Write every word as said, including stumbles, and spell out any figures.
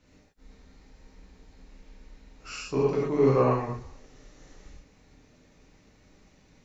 что такое рамы